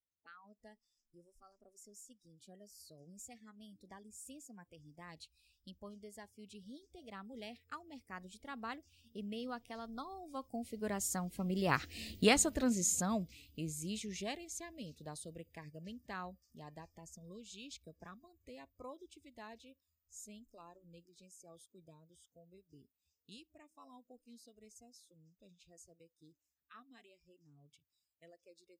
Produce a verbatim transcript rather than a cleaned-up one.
pauta, e eu vou falar para você o seguinte, olha só, o encerramento da licença maternidade impõe o desafio de reintegrar a mulher ao mercado de trabalho em meio àquela nova configuração familiar. E essa transição exige o gerenciamento da sobrecarga mental e a adaptação logística para manter a produtividade sem, claro, negligenciar os cuidados com o bebê. E para falar um pouquinho sobre esse assunto, a gente recebe aqui a Maria Reinaldi, ela que é diretora